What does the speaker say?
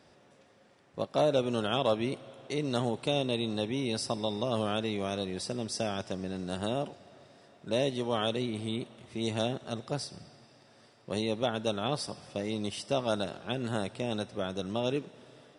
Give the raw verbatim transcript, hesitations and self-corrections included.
وقال ابن العربي إنه كان للنبي صلى الله عليه وعلى وسلم ساعة من النهار لا يجب عليه فيها القسم، وهي بعد العصر، فإن اشتغل عنها كانت بعد المغرب،